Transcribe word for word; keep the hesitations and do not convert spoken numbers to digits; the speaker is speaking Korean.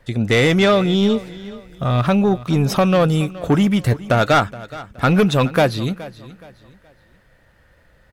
지금 네 명이 어, 한국인 선원이 고립이 됐다가 방금 전까지